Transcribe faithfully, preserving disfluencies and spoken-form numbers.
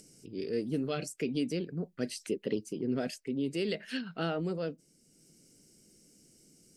январской недели, ну, почти третьей январской недели, мы